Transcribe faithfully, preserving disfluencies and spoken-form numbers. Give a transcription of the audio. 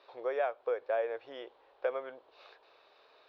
ผมก็อยากเปิดใจนะพี่แต่มันเป็น